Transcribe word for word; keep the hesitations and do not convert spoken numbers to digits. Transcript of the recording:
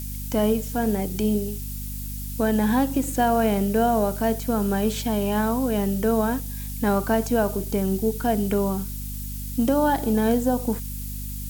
taifa na dini. Wana haki sawa ya ndoa wakati wa maisha yao ya ndoa na wakati wa kutenguka ndoa. Ndoa inaweza